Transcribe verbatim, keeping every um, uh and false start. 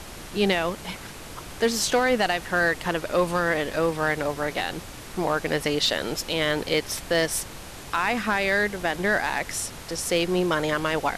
you know, there's a story that I've heard kind of over and over and over again from organizations, and it's this: I hired vendor X to save me money on my wire